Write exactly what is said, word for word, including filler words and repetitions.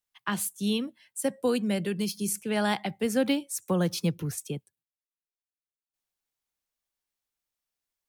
A s tím se pojďme do dnešní skvělé epizody společně pustit.